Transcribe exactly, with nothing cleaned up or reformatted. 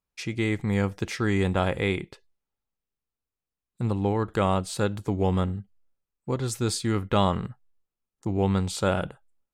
she gave me of the tree, and I ate. And the Lord God said to the woman, What is this you have done? The woman said,